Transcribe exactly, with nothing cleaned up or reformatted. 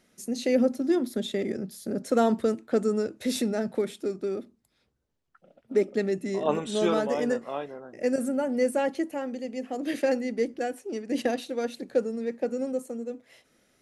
Şeyi hatırlıyor musun şey görüntüsünü? Trump'ın kadını peşinden koşturduğu, beklemediği, Anımsıyorum, normalde en aynen, aynen, aynen. en azından nezaketen bile bir hanımefendiyi beklersin ya, bir de yaşlı başlı kadını ve kadının da sanırım